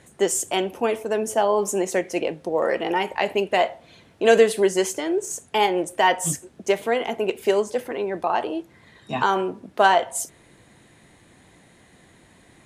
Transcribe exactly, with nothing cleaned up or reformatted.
this endpoint for themselves, and they start to get bored. And I, I think that, you know, there's resistance, and that's mm-hmm. different. I think it feels different in your body. Yeah. Um, but